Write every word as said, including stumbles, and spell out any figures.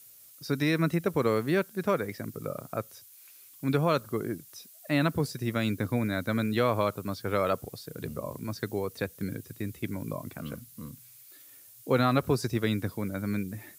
Så det man tittar på då, vi, vi tar det exempel då, att om du har att gå ut, ena positiva intentionen är att ja, men jag har hört att man ska röra på sig och det är bra. Man ska gå trettio minuter till en timme om dagen kanske. Mm. Mm. Och den andra positiva intentionen är att men,